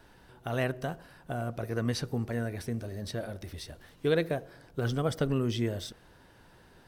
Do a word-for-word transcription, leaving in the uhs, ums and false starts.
alerta eh, perquè també s'acompanya d'aquesta intel·ligència artificial. Jo crec que les noves tecnologies